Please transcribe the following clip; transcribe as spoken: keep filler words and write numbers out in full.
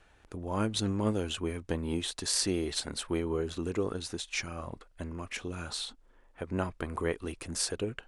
The wives and mothers we have been used to see since we were as little as this child, and much less, have not been greatly considered.